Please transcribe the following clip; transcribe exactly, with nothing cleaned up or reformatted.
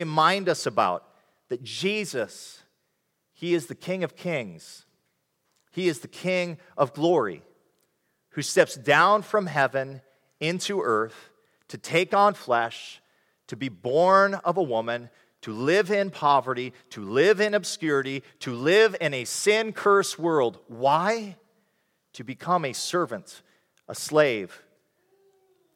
remind us about that Jesus, he is the King of Kings. He is the King of glory who steps down from heaven into earth to take on flesh, to be born of a woman, to live in poverty, to live in obscurity, to live in a sin-cursed world. Why? To become a servant, a slave,